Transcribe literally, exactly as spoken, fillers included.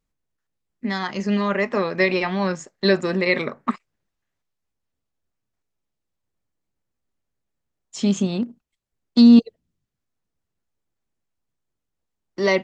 Nada, es un nuevo reto. Deberíamos los dos leerlo. Sí, sí. Y la